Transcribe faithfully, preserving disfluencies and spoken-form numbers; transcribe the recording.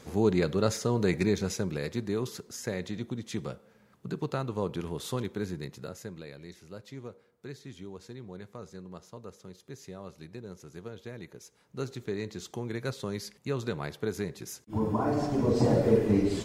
Louvor e adoração da Igreja Assembleia de Deus, sede de Curitiba. O deputado Valdir Rossoni, presidente da Assembleia Legislativa, prestigiou a cerimônia fazendo uma saudação especial às lideranças evangélicas das diferentes congregações e aos demais presentes. Por mais que você aperfeiçoe